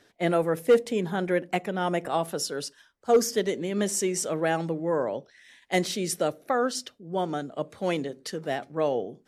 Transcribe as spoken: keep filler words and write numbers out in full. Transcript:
and over fifteen hundred economic officers posted in embassies around the world, and she's the first woman appointed to that role.